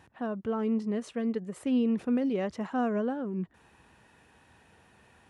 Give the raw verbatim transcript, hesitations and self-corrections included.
Her blindness rendered the scene familiar to her alone.